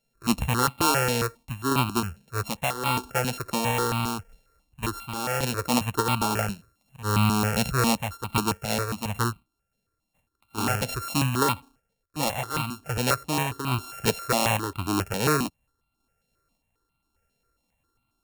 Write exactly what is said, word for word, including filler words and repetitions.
מבחינת פיזור עובדים, ופתרנו כמה שקורה בישראל וכמה שקורה בעולם. איך זה לא תעשת את זה פער את זה? אולי תפקיד לא. לא, אז אנחנו יכולים לפצע לתזול לקהל.